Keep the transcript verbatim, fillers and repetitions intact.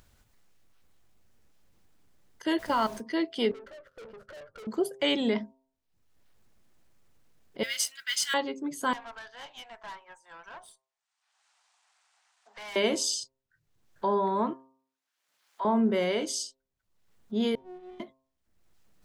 kırk altı, kırk yedi, kırk dokuz, elli. Evet, şimdi beşer ritmik saymaları yeniden yazıyoruz. beş, on, on beş, yirmi,